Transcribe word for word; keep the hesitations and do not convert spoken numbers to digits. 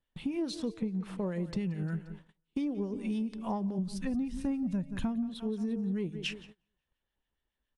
He is looking for a dinner. He will eat almost anything that comes within reach.